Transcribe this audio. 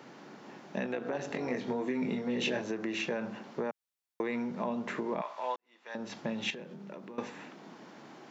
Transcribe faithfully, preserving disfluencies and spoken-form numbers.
And the best thing is moving image exhibition, where going on throughout all events mentioned above.